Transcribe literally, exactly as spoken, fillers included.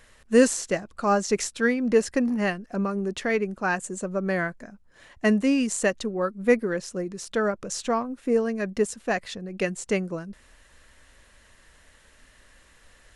This step caused extreme discontent among the trading classes of America, and these set to work vigorously to stir up a strong feeling of disaffection against England.